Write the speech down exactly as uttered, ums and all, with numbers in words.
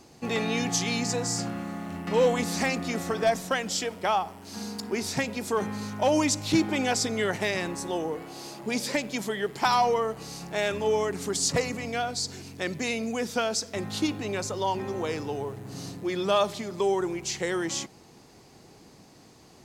in you, Jesus. Oh, we thank you for that friendship, God. We thank you for always keeping us in your hands, Lord. We thank you for your power and, Lord, for saving us and being with us and keeping us along the way, Lord. We love you, Lord, and we cherish you.